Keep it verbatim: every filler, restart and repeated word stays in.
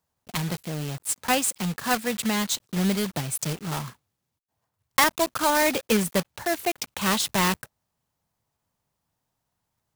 and affiliates. Price and coverage match limited by state law. Apple Card is the perfect cashback